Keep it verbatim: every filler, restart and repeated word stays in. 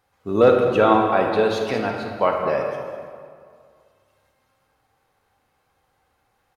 Look, John, I just cannot support that.